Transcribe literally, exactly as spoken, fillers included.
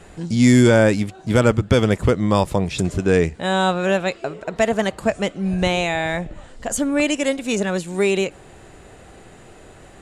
You, uh, you've you've had a bit of an equipment malfunction today. Oh, a bit of a, a bit of an equipment mare. Got some really good interviews, and I was really